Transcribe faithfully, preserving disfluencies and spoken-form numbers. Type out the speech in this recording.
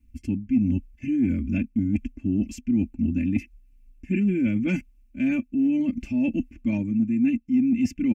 så begynne å prøve deg ut på språkmodeller. Prøve eh, å ta oppgavene dine inn i språk